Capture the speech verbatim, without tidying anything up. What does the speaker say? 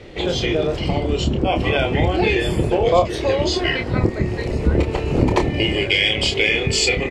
You can see the tallest oh, yeah, one, yeah, Beaver Dam stands seven